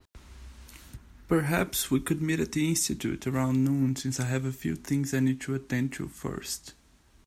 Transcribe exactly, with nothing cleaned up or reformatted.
Perhaps we could meet at the Institute around noon since I have a few things I need to attend to first.